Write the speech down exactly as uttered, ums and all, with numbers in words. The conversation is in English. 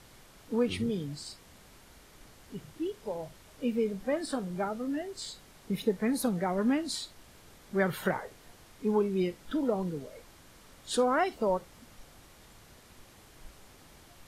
which mm-hmm. means if people, if it depends on governments, if it depends on governments, we are fried. It will be too long a way. So I thought,